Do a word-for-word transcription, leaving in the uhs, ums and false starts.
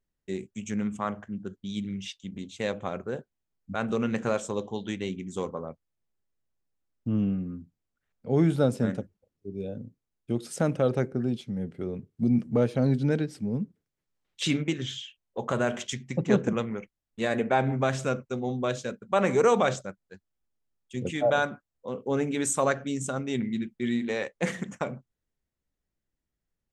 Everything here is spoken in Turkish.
e, gücünün farkında değilmiş gibi şey yapardı. Ben de onun ne kadar salak olduğuyla ilgili zorbalardım. Hmm. O yüzden seni Aynen. takıldı yani. Yoksa sen tar takıldığı için mi yapıyordun? Bunun başlangıcı neresi bunun? Kim bilir? O kadar küçüktük ki hatırlamıyorum. Yani ben mi başlattım, o mu başlattı? Bana göre o başlattı. Ya Çünkü ben- ben o- onun gibi salak bir insan değilim. Gidip biriyle